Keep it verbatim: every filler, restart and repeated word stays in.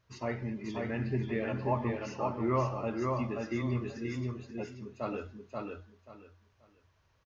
bezeichnen Elemente, deren Ordnungsgrad höher als die des Heliums ist als Metalle.